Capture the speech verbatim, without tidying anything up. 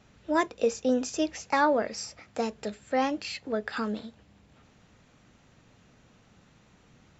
What is in six hours that the French were coming?